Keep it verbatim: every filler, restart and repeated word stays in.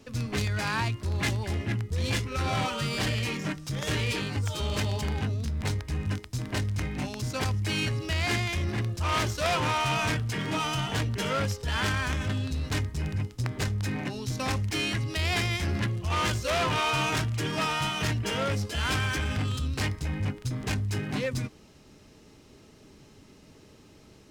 Everywhere I go, people always saying so. Most of these men are so hard to understand. Most of these men are so hard to understand. Every